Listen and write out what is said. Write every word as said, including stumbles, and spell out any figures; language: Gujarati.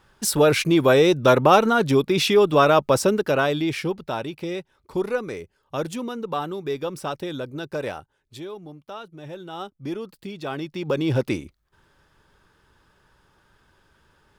વીસ વર્ષની વયે દરબારના જ્યોતિષીઓ દ્વારા પસંદ કરાયેલી શુભ તારીખે ખુર્રમે અર્જુમંદ બાનુ બેગમ સાથે લગ્ન કર્યા, જેઓ મુમતાઝ મહેલના બિરુદથી જાણીતી બની હતી.